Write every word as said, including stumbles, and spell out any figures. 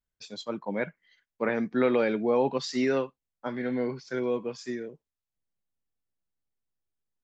delicioso al comer. Por ejemplo, lo del huevo cocido, a mí no me gusta el huevo cocido.